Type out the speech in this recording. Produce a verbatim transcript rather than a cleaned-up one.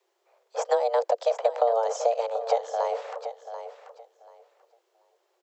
It's not enough to keep people while sick and injured alive.